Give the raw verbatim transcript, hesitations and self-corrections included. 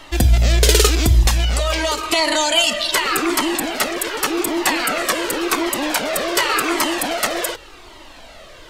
Con los terroristas.